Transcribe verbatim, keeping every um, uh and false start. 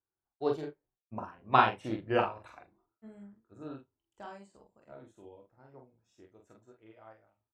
我去买卖去拉抬，嗯，可是交易所会，交易所他用写个程式 A I 啊，